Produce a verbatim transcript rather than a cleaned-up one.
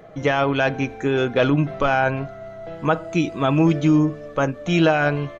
jauh lagi ke Galumpang, Maki Mamuju, Pantilang,